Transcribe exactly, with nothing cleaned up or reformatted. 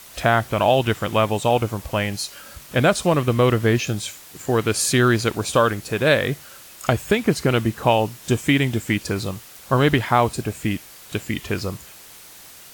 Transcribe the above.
tacked on all different levels, all different planes. And that's one of the motivations for this series that we're starting today. I think it's going to be called Defeating Defeatism, or maybe How to Defeat Defeatism.